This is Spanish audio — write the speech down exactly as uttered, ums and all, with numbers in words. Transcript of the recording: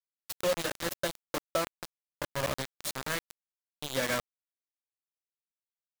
historia es tan importante como la de José y Yagam.